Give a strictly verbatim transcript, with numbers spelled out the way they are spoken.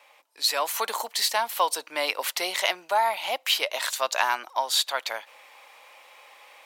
Zelf voor de groep te staan, valt het mee of tegen? En waar heb je echt wat aan als starter?